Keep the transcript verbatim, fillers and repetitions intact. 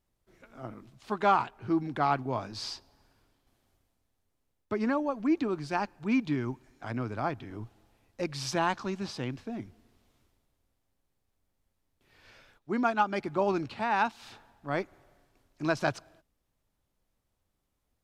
uh, forgot whom God was. But you know what? We do exact, we do, I know that I do, exactly the same thing. We might not make a golden calf, right? Unless that's